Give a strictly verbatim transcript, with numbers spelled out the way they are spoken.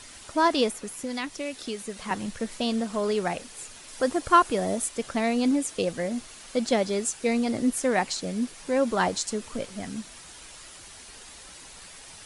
Claudius was soon after accused of having profaned the holy rites, but the populace declaring in his favor, the judges, fearing an insurrection, were obliged to acquit him.